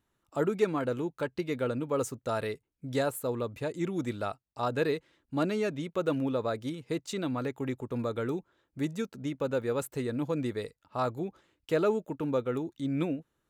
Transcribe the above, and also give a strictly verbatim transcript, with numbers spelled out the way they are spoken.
ಅಡುಗೆ ಮಾಡಲು ಕಟ್ಟಿಗೆಗಳನ್ನು ಬಳಸುತ್ತಾರೆ, ಗ್ಯಾಸ್ ಸೌಲಭ್ಯ ಇರುವುದಿಲ್ಲ, ಆದರೆ ಮನೆಯ ದೀಪದ ಮೂಲವಾಗಿ ಹೆಚ್ಚಿನ ಮಲೆಕುಡಿ ಕುಟುಂಬಗಳು ವಿದ್ಯುತ್ ದೀಪದ ವ್ಯವಸ್ಥೆಯನ್ನು ಹೊಂದಿವೆ ಹಾಗೂ ಕೆಲವು ಕುಟುಂಬಗಳು ಇನ್ನೂ